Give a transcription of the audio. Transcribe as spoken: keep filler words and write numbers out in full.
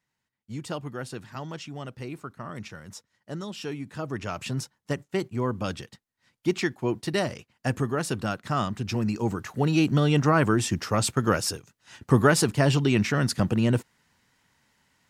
You tell Progressive how much you want to pay for car insurance, and they'll show you coverage options that fit your budget. Get your quote today at Progressive dot com to join the over twenty-eight million drivers who trust Progressive. Progressive Casualty Insurance Company and